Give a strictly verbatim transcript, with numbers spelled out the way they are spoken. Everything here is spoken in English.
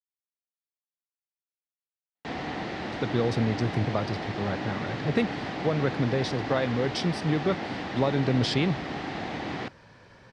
That we also need to think about these people right now, right? I think one recommendation is Brian Merchant's new book, Blood in the Machine.